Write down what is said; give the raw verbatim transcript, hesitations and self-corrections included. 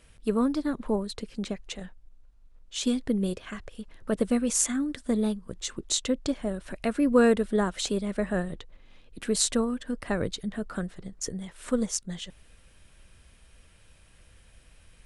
Yvonne did not pause to conjecture. She had been made happy by the very sound of the language which stood to her for every word of love she had ever heard. It restored her courage and her confidence in their fullest measure.